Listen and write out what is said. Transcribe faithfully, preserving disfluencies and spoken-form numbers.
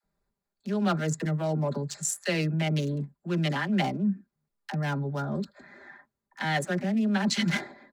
Your mother has been a role model to so many women and men around the world. Uh, so I can only imagine